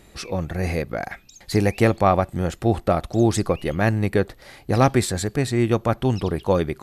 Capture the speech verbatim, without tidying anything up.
on rehevää. Sille kelpaavat myös puhtaat kuusikot ja männiköt, ja Lapissa se pesii jopa tunturikoivikolla.